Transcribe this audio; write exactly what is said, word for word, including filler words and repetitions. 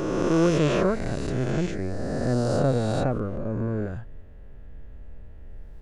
Working shortcuts in the country and the suburb of Muna.